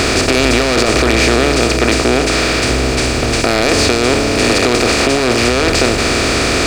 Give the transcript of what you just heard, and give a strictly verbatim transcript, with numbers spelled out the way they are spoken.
Named yours, I'm pretty sure. That's pretty cool. Alright, so let's go with the four verts and